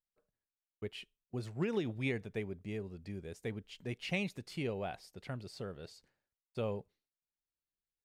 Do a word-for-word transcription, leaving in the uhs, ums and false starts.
which was really weird that they would be able to do this. They would they changed the T O S, the terms of service. So